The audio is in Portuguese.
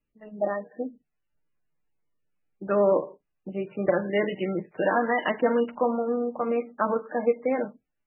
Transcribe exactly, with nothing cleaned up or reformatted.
Lembrar-se do jeitinho brasileiro de misturar, né? Aqui é muito comum comer arroz carreteiro.